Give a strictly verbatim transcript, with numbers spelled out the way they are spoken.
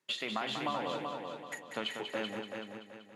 tem mais de uma hora. Então, tipo, é...